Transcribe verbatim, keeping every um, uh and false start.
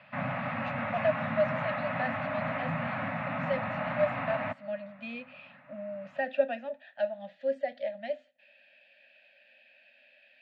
Je peux prendre la pluie parce que ça me gêne pas. Ce qui m'intéresse, c'est, comme ça, tu vois, c'est pas forcément l'idée. Ou ça, tu vois, par exemple, avoir un faux sac Hermès.